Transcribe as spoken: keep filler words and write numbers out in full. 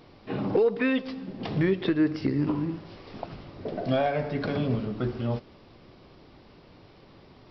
Au but. But de tirer. Ouais, arrête tes conneries, moi je veux pas te tirer en